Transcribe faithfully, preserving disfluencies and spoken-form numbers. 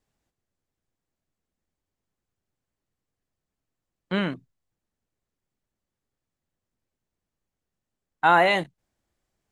Hum. Ah, é?